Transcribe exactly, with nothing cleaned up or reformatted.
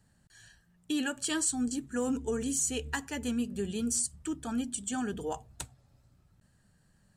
Il obtient son diplôme au lycée académique de Linz tout en étudiant le droit.